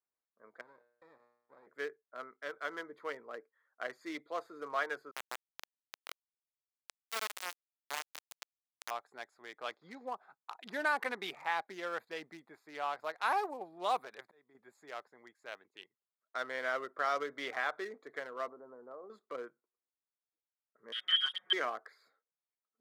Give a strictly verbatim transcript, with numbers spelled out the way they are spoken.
I'm kind of like that. I'm I'm in between. Like I see pluses and minuses. Next week, like you want, you're not going to be happier if they beat the Seahawks. Like I will love it if they beat the Seahawks in Week seventeen. I mean, I would probably be happy to kind of rub it in their nose, but I mean, Seahawks.